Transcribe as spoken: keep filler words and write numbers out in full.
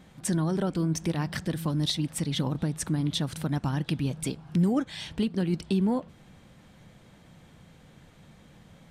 Nationalrat und Direktor von der Schweizerischen Arbeitsgemeinschaft von den Berggebieten. Nur bleibt noch Leute immer